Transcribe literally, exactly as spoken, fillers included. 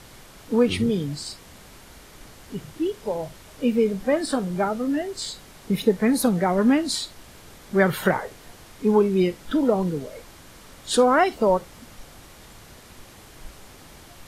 which mm-hmm. means if people, if it depends on governments, if it depends on governments, we are fried. It will be too long a way. So I thought,